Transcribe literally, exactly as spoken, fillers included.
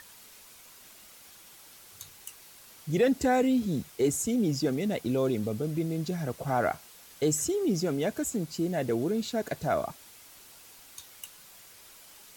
Gidan tarihi A C Museum yana Ilorin, babban birnin jihar Kwara. A C Museum ya kasance yana da wurin shaƙatawa